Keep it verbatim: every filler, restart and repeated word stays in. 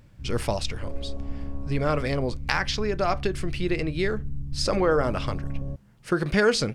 or foster homes. The amount of animals actually adopted from PETA in a year, somewhere around one hundred. For comparison,